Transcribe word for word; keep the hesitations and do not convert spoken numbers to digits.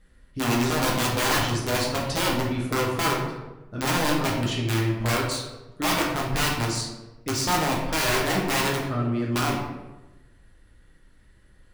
He is on my dash is thus obtained before fruit, a middle of machinery parts, greater compactness, a somewhat higher and greater economy of mind.